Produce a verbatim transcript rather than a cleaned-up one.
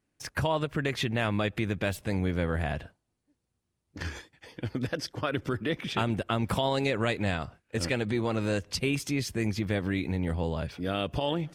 Call the prediction now. Might be the best thing we've ever had. That's quite a prediction. I'm I'm calling it right now. It's uh, going to be one of the tastiest things you've ever eaten in your whole life. Yeah, uh, Paulie?